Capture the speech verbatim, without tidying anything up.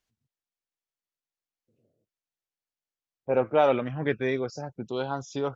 Pero claro, lo mismo que te digo, esas actitudes han sido